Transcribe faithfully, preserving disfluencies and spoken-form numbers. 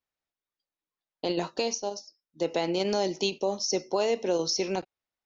En los quesos, dependiendo del tipo, se puede producir una